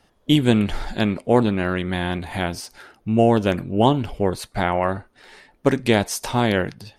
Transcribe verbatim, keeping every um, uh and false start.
Even an ordinary man has more than one horsepower, but it gets tired.